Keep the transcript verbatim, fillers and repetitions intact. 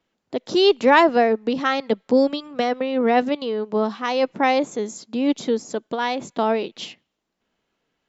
The key driver behind the booming memory revenue were higher prices due to supply shortage.